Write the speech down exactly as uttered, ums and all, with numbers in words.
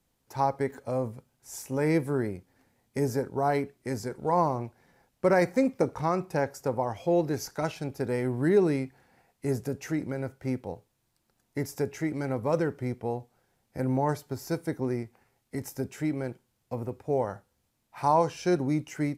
topic of slavery. Is it right? Is it wrong? But I think the context of our whole discussion today really is the treatment of people. It's the treatment of other people, and more specifically, it's the treatment of the poor. How should we treat